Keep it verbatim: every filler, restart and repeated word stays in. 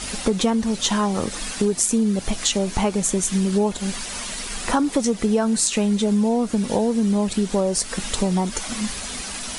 The gentle child, who had seen the picture of Pegasus in the water, comforted the young stranger more than all the naughty boys could torment him.